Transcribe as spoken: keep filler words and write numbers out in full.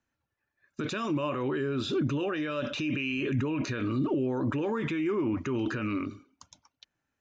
The town motto is Gloria Tibi Dulcin, or Glory to You, Dulcin.